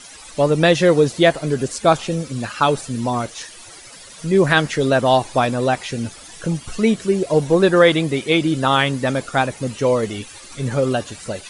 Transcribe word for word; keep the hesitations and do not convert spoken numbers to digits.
While the measure was yet under discussion in the House in March, New Hampshire led off by an election completely obliterating the eighty-nine Democratic majority in her legislature.